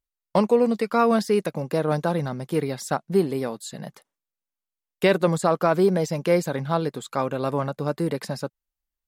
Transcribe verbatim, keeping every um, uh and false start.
On kulunut jo kauan siitä, kun kerroin tarinamme kirjassa Villi Joutsenet. Kertomus alkaa viimeisen keisarin hallituskaudella vuonna tuhatyhdeksänsataa.